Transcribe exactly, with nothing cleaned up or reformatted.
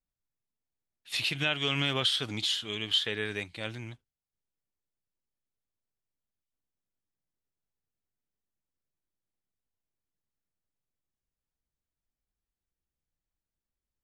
Fikirler görmeye başladım. Hiç öyle bir şeylere denk geldin mi?